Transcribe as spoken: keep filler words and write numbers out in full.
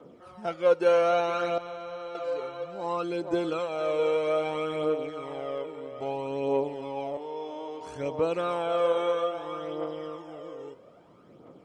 فقد از حال دلم با خبرم